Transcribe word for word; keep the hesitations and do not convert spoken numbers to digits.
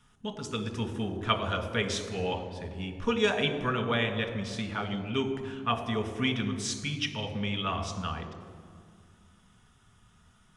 "What does the little fool cover her face for?" said he. "Pull your apron away and let me see how you look after your freedom of speech of me last night."